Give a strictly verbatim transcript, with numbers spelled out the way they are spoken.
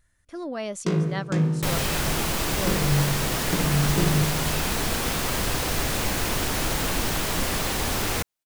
Kilauea seems never in store.